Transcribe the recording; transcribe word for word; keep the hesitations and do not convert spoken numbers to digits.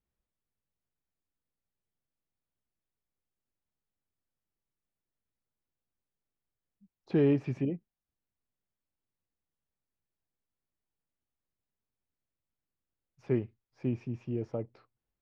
Sí, sí, sí. Sí, sí, sí, sí, exacto.